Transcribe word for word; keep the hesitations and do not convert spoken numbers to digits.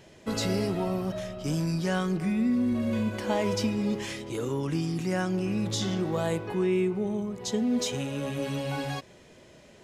借我阴阳与太极，有力量一直外归我真情。